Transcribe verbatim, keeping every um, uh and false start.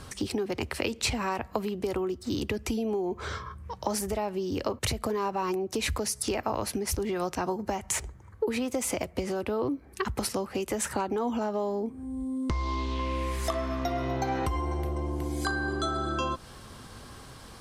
novinek v há er, o výběru lidí do týmu, o zdraví, o překonávání těžkostí a o smyslu života vůbec. Užijte si epizodu a poslouchejte s chladnou hlavou.